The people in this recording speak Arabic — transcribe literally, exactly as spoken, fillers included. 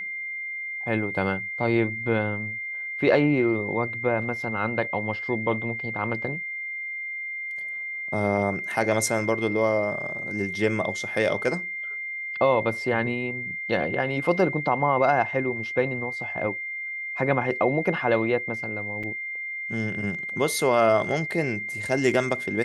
حلو تمام. طيب آم، في اي وجبة مثلا عندك او مشروب برضو ممكن يتعمل تاني؟ آه حاجة مثلا برضو اللي هو للجيم أو صحية أو كده. اه بس يعني، يعني يفضل يكون طعمها بقى حلو، مش باين ان هو صح قوي. حاجة مح... او ممكن حلويات مثلا لو موجود. م- م. بص، هو ممكن تخلي جنبك في البيت